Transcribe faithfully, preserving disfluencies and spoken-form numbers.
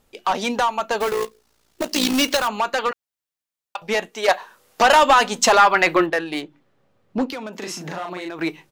ಅಹಿಂದ ಮತಗಳು ಮತ್ತು ಇನ್ನಿತರ ಮತಗಳು ಅಭ್ಯರ್ಥಿಯ ಪರವಾಗಿ ಚಲಾವಣೆಗೊಂಡಲ್ಲಿ ಮುಖ್ಯಮಂತ್ರಿ ಸಿದ್ದರಾಮಯ್ಯನವರಿಗೆ